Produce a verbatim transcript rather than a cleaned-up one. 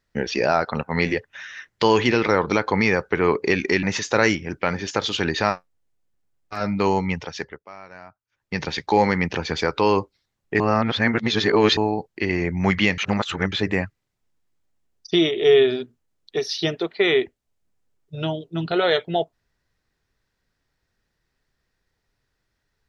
universidad, con la familia, todo gira alrededor de la comida, pero el, el plan es estar ahí, el plan es estar socializando mientras se prepara, mientras se come, mientras se hace todo. Eso dan los permisos eh, muy bien, no más sobre esa idea. Sí, eh, eh, siento que no, nunca lo había como